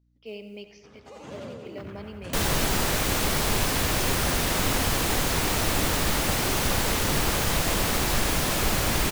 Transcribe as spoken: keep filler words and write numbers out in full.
Game makes it a particular money maker.